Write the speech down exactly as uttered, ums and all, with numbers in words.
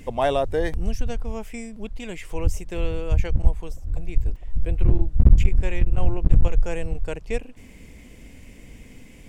Mai late? Nu știu dacă va fi utilă și folosită așa cum a fost gândită. Pentru cei care n-au loc de parcare în cartier,